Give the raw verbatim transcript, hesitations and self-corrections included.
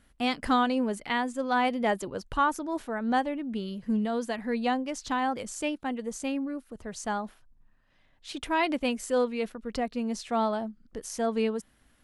Aunt Connie was as delighted as it was possible for a mother to be who knows that her youngest child is safe under the same roof with herself. She tried to thank Sylvia for protecting Estralla, but Sylvia was